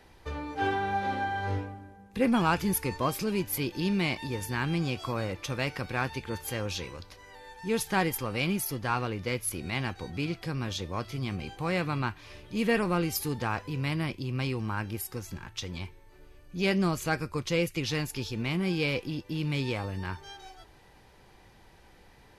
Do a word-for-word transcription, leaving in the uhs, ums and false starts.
Prema latinskoj poslovici, ime je znamenje koje čoveka prati kroz ceo život. Još stari Sloveni su davali deci imena po biljkama, životinjama i pojavama i verovali su da imena imaju magijsko značenje. Jedno od svakako čestih ženskih imena je i ime Jelena.